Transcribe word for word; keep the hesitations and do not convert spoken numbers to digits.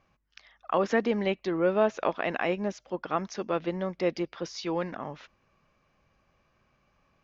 Außerdem legte Rivers auch ein eigenes Programm zur Überwindung der Depression auf.